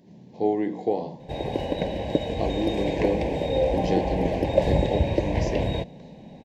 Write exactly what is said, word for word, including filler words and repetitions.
Horikhwa, Arumugam Vijayakumar and Ong Kim Seng.